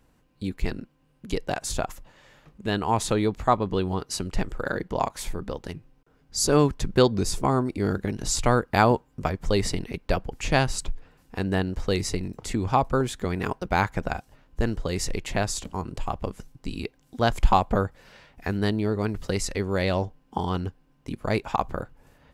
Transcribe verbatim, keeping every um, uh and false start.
you can get that stuff. Then also you'll probably want some temporary blocks for building. So to build this farm, you're going to start out by placing a double chest, and then placing two hoppers going out the back of that. Then place a chest on top of the left hopper, and then you're going to place a rail on the right hopper.